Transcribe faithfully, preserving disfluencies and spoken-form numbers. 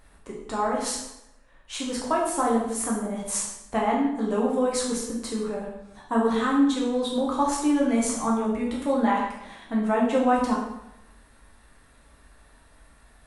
Did Doris? She was quite silent for some minutes. Then a low voice whispered to her, "I will hang jewels more costly than this on your beautiful neck and round your white arm."